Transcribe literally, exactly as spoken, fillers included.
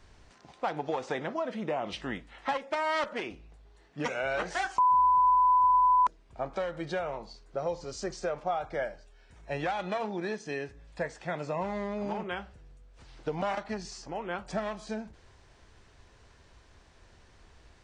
Like my boy say, now what if he down the street? Hey, Therapy! Yes. I'm Therapy Jones, the host of the six seven podcast. And y'all know who this is. Texarkana's own. Come on now. DeMarcus. Come on now. Thompson.